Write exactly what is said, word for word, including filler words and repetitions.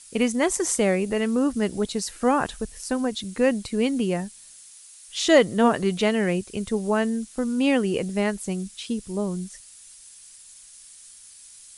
It is necessary that a movement which is fraught with so much good to India should not degenerate into one for merely advancing cheap loans.